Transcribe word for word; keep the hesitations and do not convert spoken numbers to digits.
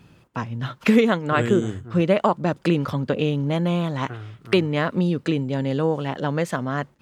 ไปเนาะคืออย่างน้อยคือเฮ้ยได้ออกแบบกลิ่นของตัวเองแน่ๆแล้วกลิ่นเนี้ยมีอยู่กลิ่นเดียวในโลกและเราไม่สามารถ